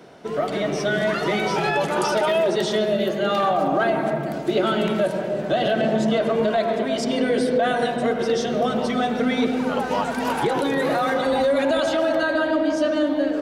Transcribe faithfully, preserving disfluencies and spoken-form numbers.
From the inside, takes the second position and is now right behind Benjamin Bousquet from Quebec. Three skaters battling for position one, two, and three. Gilder, Arnold, attention maintenant, gagnons mi-semaine.